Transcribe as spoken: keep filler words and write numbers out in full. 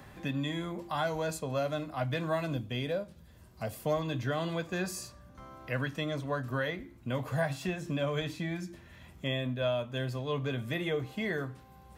The new i O S eleven, I've been running the beta. I've flown the drone with this. Everything has worked great. No crashes, no issues. And uh, there's a little bit of video here